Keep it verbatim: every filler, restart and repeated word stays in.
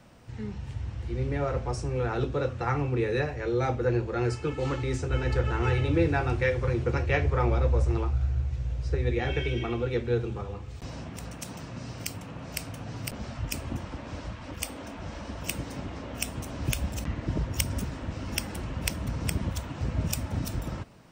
இனிமேல் வர பசங்களை அழுப்புற தாங்க முடியாது. எல்லாம் அப்படி தான் கேட்க போகிறாங்க. ஸ்கூல் போகும்போது டீசெண்டாக நினச்சி விட்டாங்க. இனிமேல் நான் நான் கேட்க போகிறேன். இப்போ தான் கேட்க போகிறாங்க வர பசங்களாம். ஸோ இவர் ஹேர் கட்டிங் பண்ண பிறகு எப்படி வருதுன்னு பார்க்கலாம்.